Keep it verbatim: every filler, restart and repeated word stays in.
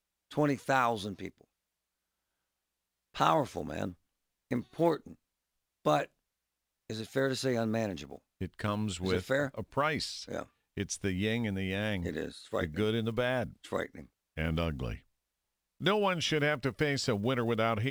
twenty thousand people. Powerful, man. Important. But is it fair to say unmanageable? It comes is with it fair? a price. Yeah. It's the yin and the yang. It is. It's frightening. The good and the bad. It's frightening. And ugly. No one should have to face a winter without heat.